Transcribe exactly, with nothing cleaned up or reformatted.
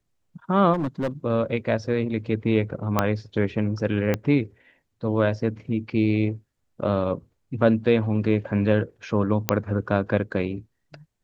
हाँ मतलब अ, एक ऐसे ही लिखी थी, एक हमारी सिचुएशन से रिलेटेड थी। तो वो ऐसे थी कि अ, बनते होंगे खंजर शोलों पर धधका कर कई,